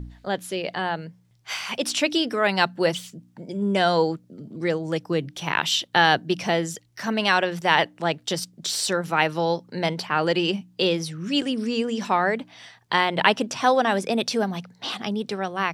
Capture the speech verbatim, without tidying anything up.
Let's see. Um, it's tricky growing up with no real liquid cash uh, because coming out of that like just survival mentality is really, really hard. And I could tell when I was in it too, I'm like, man, I need to relax.